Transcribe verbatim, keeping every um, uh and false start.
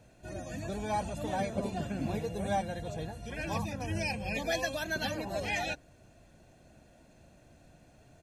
दुर्व्यवहार जस्तो लागेको मैले दुर्व्यवहार गरेको छैन। तपाईले त गर्न लाग्नु